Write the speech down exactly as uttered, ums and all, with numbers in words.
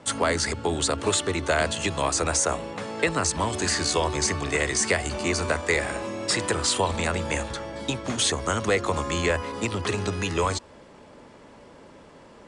nos quais repousa a prosperidade de nossa nação. É nas mãos desses homens e mulheres que a riqueza da terra se transforma em alimento, impulsionando a economia e nutrindo milhões